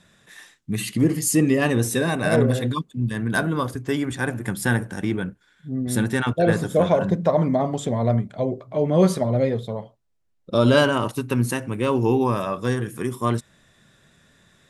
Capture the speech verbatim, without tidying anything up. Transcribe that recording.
مش كبير في السن يعني، بس لا انا انا ايوه ايوه. بشجعه من, من قبل ما ارتيتا يجي، مش عارف بكام سنه تقريبا، مم. بسنتين او لا بس ثلاثه. ف بصراحه ارتيتا عامل معاه موسم عالمي، او او مواسم عالميه بصراحه. اه لا لا ارتيتا من ساعه ما جه وهو غير الفريق خالص.